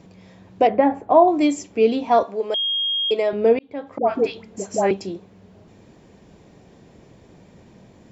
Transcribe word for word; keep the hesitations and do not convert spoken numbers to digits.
But does all this really help women in a meritocratic society?